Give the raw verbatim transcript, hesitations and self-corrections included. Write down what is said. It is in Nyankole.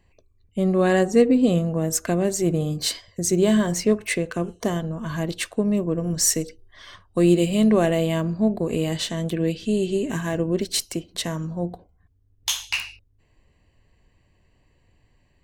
Endwara z'ebihingwa zikaba ziri nkye ziri ahansi y'obucweka butaano ahari kikumi buri musiri. Oihireho endwara ya muhogo eyashangirwe haihi ahari buri kiti kya muhogo.